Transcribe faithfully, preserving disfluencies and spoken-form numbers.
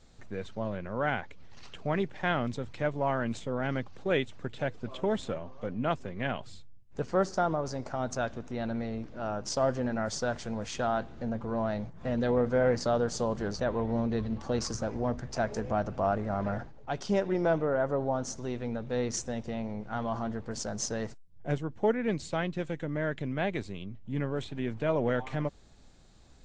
this while in Iraq. Twenty pounds of Kevlar and ceramic plates protect the torso, but nothing else. The first time I was in contact with the enemy, uh, sergeant in our section was shot in the groin, and there were various other soldiers that were wounded in places that weren't protected by the body armor. I can't remember ever once leaving the base thinking I'm one hundred percent safe. As reported in Scientific American magazine, University of Delaware chemical